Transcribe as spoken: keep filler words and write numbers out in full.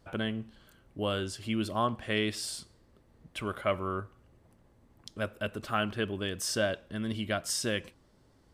happening was he was on pace to recover at, at the timetable they had set, and then he got sick.